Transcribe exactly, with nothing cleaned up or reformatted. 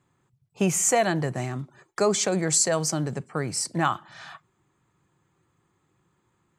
He said unto them, go show yourselves unto the priests. Now,